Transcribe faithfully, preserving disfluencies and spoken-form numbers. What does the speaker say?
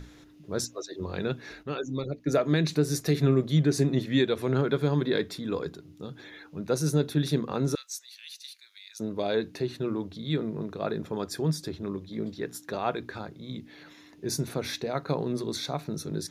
Weißt du, was ich meine? Ne, also man hat gesagt: „Mensch, das ist Technologie, das sind nicht wir, davon ha dafür haben wir die IT-Leute“, ne? Und das ist natürlich im Ansatz nicht richtig gewesen, weil Technologie und und grade Informationstechnologie und jetzt grade K I ist 'n Verstärker unseres Schaffens und es